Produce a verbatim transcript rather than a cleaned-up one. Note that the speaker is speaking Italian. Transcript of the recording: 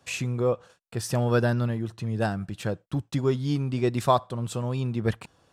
pushing che stiamo vedendo negli ultimi tempi, cioè tutti quegli indie che di fatto non sono indie perché